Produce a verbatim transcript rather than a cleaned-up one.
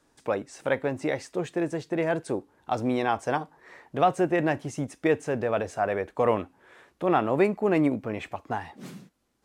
displej s frekvencí až sto čtyřicet čtyři hertzů a zmíněná cena dvacet jedna tisíc pět set devadesát devět korun. To na novinku není úplně špatné.